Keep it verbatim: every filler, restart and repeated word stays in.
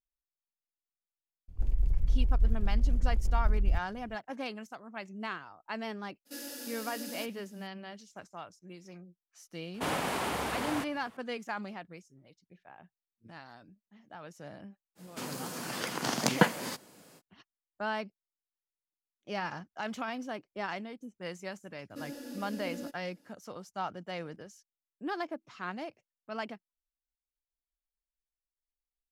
keep up the momentum, because I'd start really early. I'd be like, okay, I'm gonna start revising now, and then like you're revising for ages, and then it just like starts losing steam. I didn't do that for the exam we had recently, to be fair. Um, that was a more of a but like, yeah, I'm trying to like, yeah, I noticed this yesterday that like Mondays I sort of start the day with this, not like a panic, but like a